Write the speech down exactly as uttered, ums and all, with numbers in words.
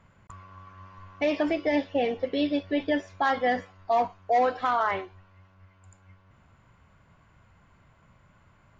Many consider him to be the greatest violinist of all time.